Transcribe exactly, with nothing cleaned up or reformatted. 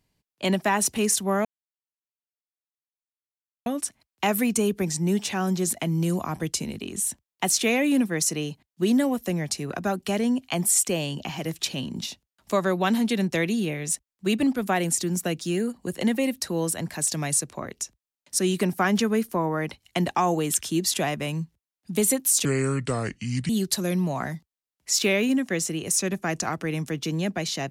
In a fast-paced world, every day brings new challenges and new opportunities. At Strayer University, we know a thing or two about getting and staying ahead of change. For over one hundred thirty years, we've been providing students like you with innovative tools and customized support, so you can find your way forward and always keep striving. Visit strayer dot e d u to learn more. Strayer University is certified to operate in Virginia by Chevy